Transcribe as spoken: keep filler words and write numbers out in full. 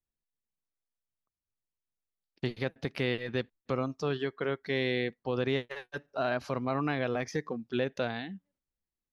Fíjate que de pronto yo creo que podría ah, formar una galaxia completa, ¿eh?